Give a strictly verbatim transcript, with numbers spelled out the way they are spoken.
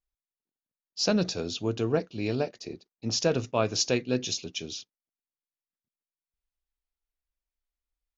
Senators were directly elected instead of by the state legislatures.